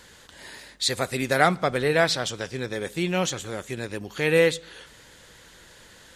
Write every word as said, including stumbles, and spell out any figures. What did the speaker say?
Se facilitarán papeleras a asociaciones de vecinos, asociaciones de mujeres.